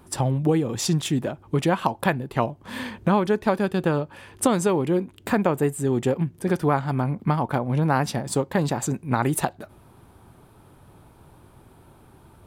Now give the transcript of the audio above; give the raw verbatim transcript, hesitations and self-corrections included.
从我有兴趣的我觉得好看的挑，然后我就挑挑挑挑，重点是我就看到这只，我觉得嗯这个图案还蛮蛮好看，我就拿起来说看一下是哪里产的。